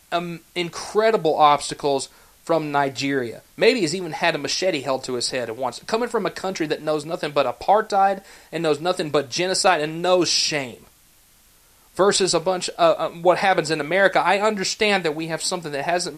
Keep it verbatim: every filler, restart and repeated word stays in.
um, incredible obstacles from Nigeria. Maybe he's even had a machete held to his head at once. Coming from a country that knows nothing but apartheid and knows nothing but genocide and knows shame. Versus a bunch of uh, what happens in America. I understand that we have something that hasn't